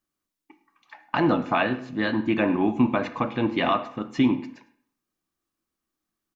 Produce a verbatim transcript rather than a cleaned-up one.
Andernfalls werden die Ganoven bei Scotland Yard verzinkt.